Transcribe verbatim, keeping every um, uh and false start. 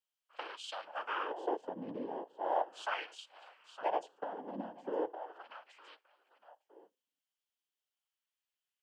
Some of the sites, sites,